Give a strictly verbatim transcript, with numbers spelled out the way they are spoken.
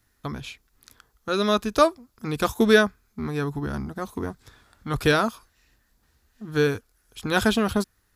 חמש. ואז אמרתי, טוב, אני אקח קובייה. מגיע בקובייה, אני לוקח קובייה. לוקח, ושנייה אחרי שאני מכניס